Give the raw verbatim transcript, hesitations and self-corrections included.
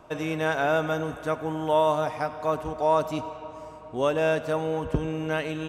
الذين آمنوا اتقوا الله حق تقاته ولا تموتن إلا